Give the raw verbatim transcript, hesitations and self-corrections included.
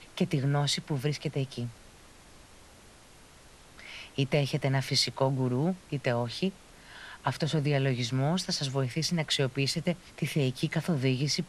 και τη γνώση που βρίσκεται εκεί. Είτε έχετε ένα φυσικό γκουρού, είτε όχι, αυτός ο διαλογισμός θα σας βοηθήσει να αξιοποιήσετε τη θεϊκή καθοδήγηση